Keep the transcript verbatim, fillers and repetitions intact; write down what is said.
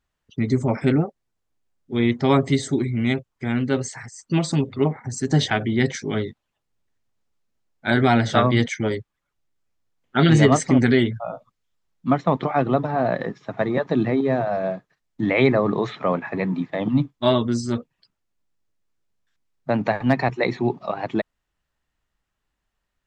نضيفة وحلوة. وطبعا في سوق هناك الكلام ده، بس حسيت مرسى مطروح حسيتها شعبيات شوية، قلب على اه، شعبيات شوية، عاملة زي هي مرسى الإسكندرية. مرسى مطروح اغلبها السفريات اللي هي العيله والاسره والحاجات دي، فاهمني؟ اه بالظبط. فانت هناك هتلاقي سوق، او هتلاقي